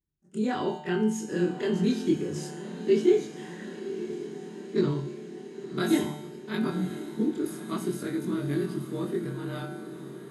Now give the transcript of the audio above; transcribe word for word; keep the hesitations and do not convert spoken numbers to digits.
Ja auch ganz äh, ganz wichtig ist, richtig? Genau. Was Ja. einfach 'n Punkt ist, was ich sage jetzt mal relativ häufig in meiner